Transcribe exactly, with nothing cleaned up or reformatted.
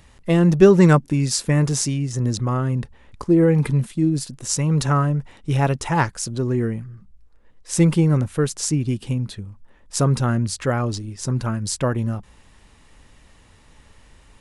And building up these fantasies in his mind, clear and confused at the same time, he had attacks of delirium. Sinking on the first seat he came to, sometimes drowsy, sometimes starting up.